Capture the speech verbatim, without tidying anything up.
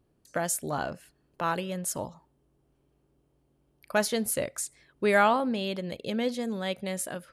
express love, body and soul. Question six. We are all made in the image and likeness of